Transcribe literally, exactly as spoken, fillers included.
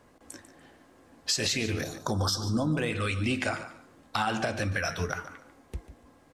Se sirve, como su nombre lo indica, a alta temperatura.